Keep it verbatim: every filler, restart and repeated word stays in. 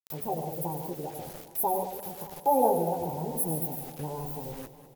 and try to design P D F. So early on in lockdown, so now after